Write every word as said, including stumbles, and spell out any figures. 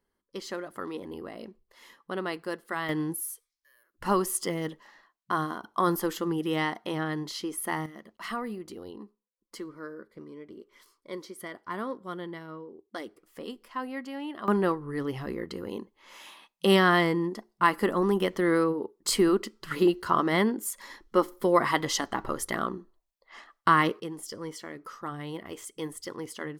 it showed up for me anyway. One of my good friends posted uh, on social media, and she said, "How are you doing?" to her community. And she said, "I don't want to know like fake how you're doing. I want to know really how you're doing." And I could only get through two to three comments before I had to shut that post down. I instantly started crying. I instantly started